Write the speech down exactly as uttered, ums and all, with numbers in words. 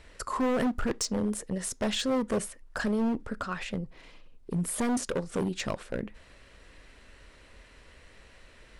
Its cool impertinence, and especially this cunning precaution, incensed old Lady Chelford.